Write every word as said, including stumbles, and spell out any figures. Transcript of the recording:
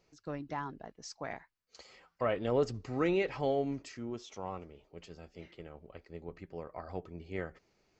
is going down by the square. All right, now let's bring it home to astronomy, which is, I think, you know, I think what people are, are hoping to hear.